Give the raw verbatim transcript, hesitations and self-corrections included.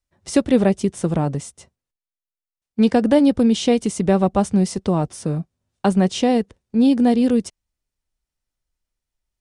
все превратится в радость. Никогда не помещайте себя в опасную ситуацию, означает не игнорируйте